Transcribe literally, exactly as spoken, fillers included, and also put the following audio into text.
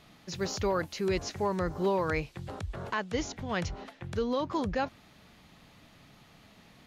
is restored to its former glory. At this point, the local government